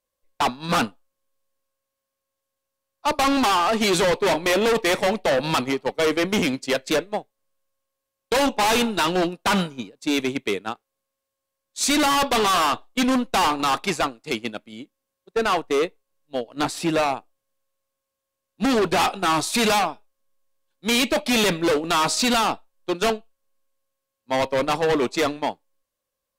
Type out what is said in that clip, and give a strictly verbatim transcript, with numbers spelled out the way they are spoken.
tamman abang ma hi zo tuang me lo te khong tom man hi to kai ve mi hing chiat chian mo to pain nangong tan hi che ve hi pe na sila banga inun tang na kizang the hin api te nau te mo na sila muda na sila mi to kilem lo na sila tun jong mo to na ho lo chiang mo